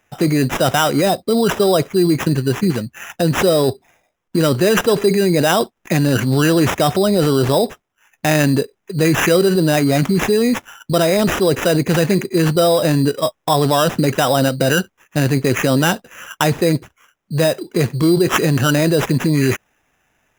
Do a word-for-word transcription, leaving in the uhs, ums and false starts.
figured stuff out yet, but we're still like three weeks into the season. And so, you know, they're still figuring it out, and there's really scuffling as a result. And they showed it in that Yankees series, but I am still excited because I think Isbell and uh, Olivares make that lineup better, and I think they've shown that. I think that if Bubic and Hernandez continue to